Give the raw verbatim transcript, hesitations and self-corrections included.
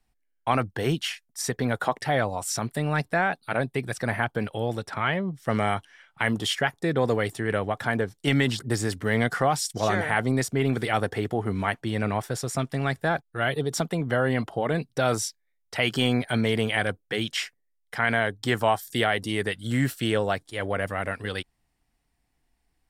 on a beach sipping a cocktail or something like that. I don't think that's going to happen all the time from a I'm distracted all the way through to what kind of image does this bring across while sure. I'm having this meeting with the other people who might be in an office or something like that, right? If it's something very important, does taking a meeting at a beach kind of give off the idea that you feel like, yeah, whatever, I don't really